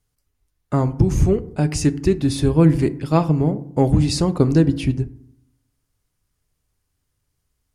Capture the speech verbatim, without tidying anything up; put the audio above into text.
Un bouffon acceptait de se relever rarement en rougissant comme d'habitude.